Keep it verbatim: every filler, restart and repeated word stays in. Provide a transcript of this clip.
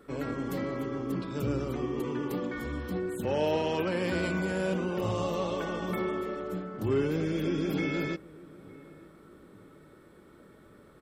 Falling in love with